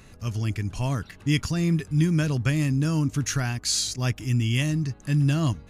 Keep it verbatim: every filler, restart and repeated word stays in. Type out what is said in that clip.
of Linkin Park, the acclaimed nu metal band known for tracks like In the End and Numb.